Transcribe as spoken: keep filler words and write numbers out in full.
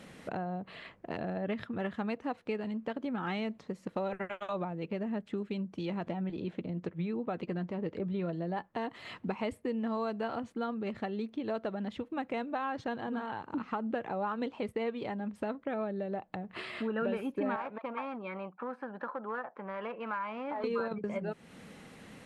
آه، آه، رخم رخامتها في كده ان انت تاخدي ميعاد في السفارة، وبعد كده هتشوفي انت هتعملي ايه في الانترفيو، وبعد كده انت هتتقبلي ولا لأ. بحس ان هو ده اصلا بيخليكي لو طب انا اشوف مكان بقى عشان انا احضر او اعمل حسابي انا مسافرة ولا لأ. ولو بس لقيتي ميعاد كمان، يعني البروسس بتاخد وقت ان الاقي ميعاد ايوه وبعدين اتقدم. بالظبط.